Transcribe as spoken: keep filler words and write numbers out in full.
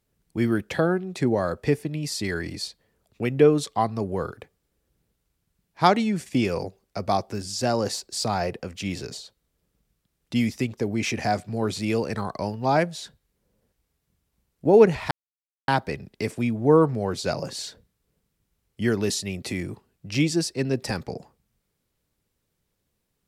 we return to our Epiphany series, Windows on the Word. How do you feel about the zealous side of Jesus? Do you think that we should have more zeal in our own lives? What would ha- happen if we were more zealous? You're listening to Jesus in the Temple.